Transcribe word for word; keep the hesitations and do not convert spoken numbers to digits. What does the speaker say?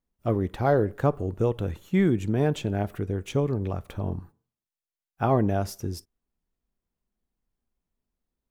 A retired couple built a huge mansion after their children left home. Our nest is